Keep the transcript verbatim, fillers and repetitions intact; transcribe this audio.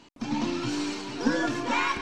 Who's that